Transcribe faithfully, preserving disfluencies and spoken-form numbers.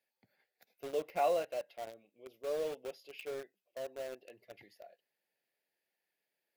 The locale at that time was rural Worcestershire farmland and countryside.